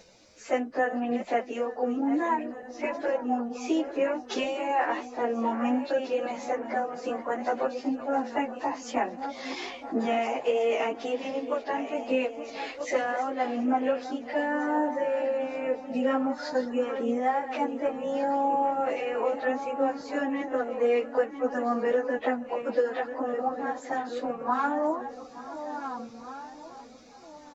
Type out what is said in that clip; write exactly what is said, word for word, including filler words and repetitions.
Centro Administrativo Comunal, ¿cierto? Del municipio, que hasta el momento tiene cerca de un cincuenta por ciento de afectación. Ya, eh, aquí es bien importante que se ha dado la misma lógica de, digamos, solidaridad que han tenido eh, otras situaciones donde cuerpos de bomberos de otras, de otras comunas se han sumado